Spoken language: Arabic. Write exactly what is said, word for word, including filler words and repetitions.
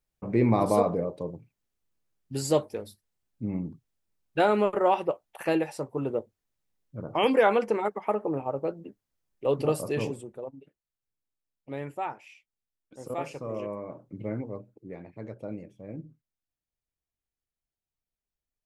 مربين مع بعض بالظبط. يعتبر. بالظبط يا اسطى. امم. ده مره واحده تخيل يحصل كل ده. لا. عمري عملت معاكم حركه من الحركات دي، لو لا تراست طبعا. ايشوز والكلام ده ما ينفعش ما بس ينفعش يا بس بروجكت. ابراهيم غلط يعني حاجة تانية فاهم.